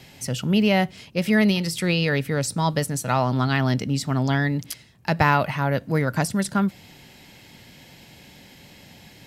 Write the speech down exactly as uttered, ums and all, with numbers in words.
social media. If you're in the industry or if you're a small business at all on Long Island and you just want to learn about how to where your customers come from,